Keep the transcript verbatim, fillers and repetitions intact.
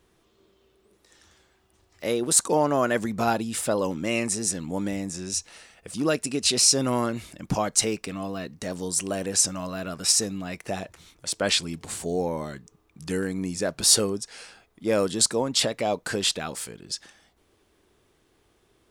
Hey, what's going on, everybody, fellow manses and womanses? If you like to get your sin on and partake in all that devil's lettuce and all that other sin like that, especially before or during these episodes, yo, just go and check out Cushed Outfitters.